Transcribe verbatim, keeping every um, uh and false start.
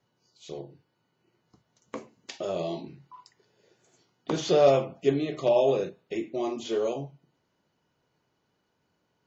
So um, just uh, give me a call at eight one zero,